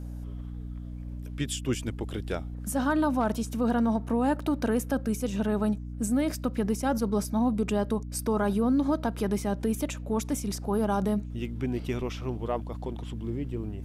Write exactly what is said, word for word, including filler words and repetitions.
під штучне покриття. Загальна вартість виграного проекту – триста тисяч гривень. З них сто п'ятдесят з обласного бюджету, сто районного та п'ятдесят тисяч – кошти сільської ради. Якби не ті гроші в рамках конкурсу були виділені,